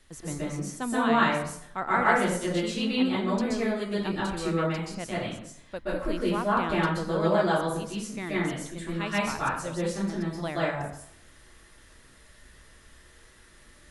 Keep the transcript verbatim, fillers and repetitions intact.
Husbands, some wives, are artists at achieving and momentarily living up to romantic settings, but quickly flop down to the lower levels of decent fairness between the high spots of their sentimental flare-ups.